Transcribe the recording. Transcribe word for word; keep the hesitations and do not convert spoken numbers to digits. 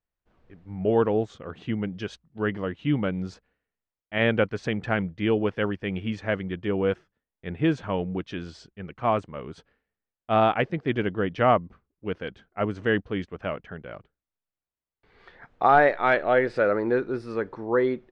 mortals or human, just regular humans, and at the same time deal with everything he's having to deal with in his home, which is in the cosmos. Uh, I think they did a great job with it. I was very pleased with how it turned out. I, I like I said, I mean, this, this is a great